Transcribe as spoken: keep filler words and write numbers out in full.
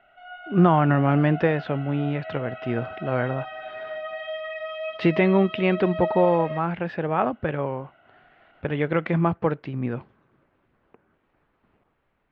No, normalmente soy muy extrovertido, la verdad. Sí tengo un cliente un poco más reservado, pero, pero yo creo que es más por tímido.